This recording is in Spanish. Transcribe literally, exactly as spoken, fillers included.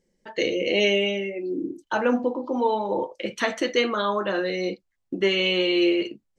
Eh, habla un poco como está este tema ahora de, de